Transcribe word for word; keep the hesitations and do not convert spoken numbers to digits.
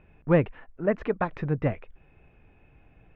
Weg, let's get back to the deck.